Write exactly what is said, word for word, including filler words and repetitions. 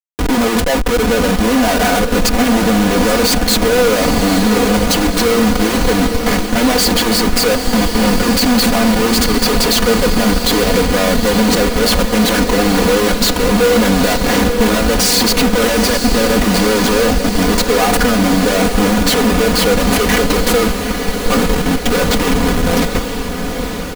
you know, the fact that I'm doing that at the time, even the Goddess Explorer, to return group, and my message is that, uh, you know, continues to find ways to, to, to spread the energy out of uh, buildings like this when things aren't going the way it's going, and, uh, you know, let's just keep our heads up and play like a zero zero. Let's go after them, and, uh, you know, it's certainly good, so I'm sure she'll get through.